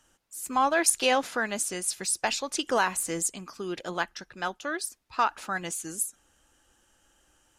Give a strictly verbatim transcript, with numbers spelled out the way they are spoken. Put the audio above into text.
Smaller-scale furnaces for specialty glasses include electric melters, pot furnaces.